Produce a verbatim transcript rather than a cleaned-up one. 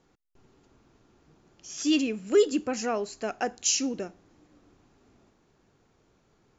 сири выйди пожалуйста от чуда